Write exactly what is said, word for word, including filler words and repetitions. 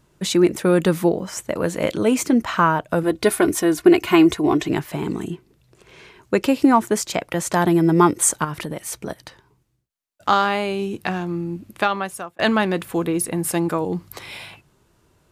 She went through a divorce that was at least in part over differences when it came to wanting a family. We're kicking off this chapter starting in the months after that split. I um, found myself in my mid-forties and single.